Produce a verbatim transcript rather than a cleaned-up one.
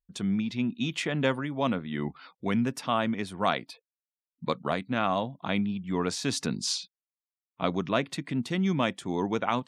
to meeting each and every one of you when the time is right. But right now, I need your assistance. I would like to continue my tour without